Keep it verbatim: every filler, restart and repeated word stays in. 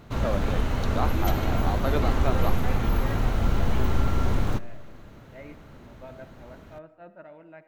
صح اعتقد احسن صح. دايس في الموضوع ده بهوسها، بس اقدر اقول لك